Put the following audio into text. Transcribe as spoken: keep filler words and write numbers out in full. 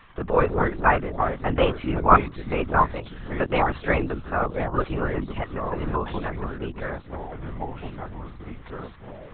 The boys were excited, and they too wanted to say something, but they restrained themselves, looking with intentness and emotion at the speaker.